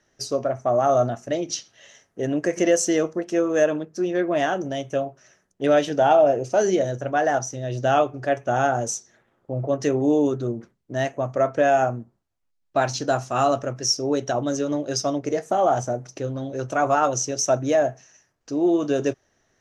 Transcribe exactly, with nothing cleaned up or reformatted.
pessoa para falar lá na frente, eu nunca queria ser eu porque eu era muito envergonhado, né? Então, eu ajudava, eu fazia, né? Eu trabalhava, assim, eu ajudava com cartaz, com conteúdo, né? Com a própria parte da fala para a pessoa e tal, mas eu não, eu só não queria falar, sabe? Porque eu não, eu travava, assim, eu sabia tudo, eu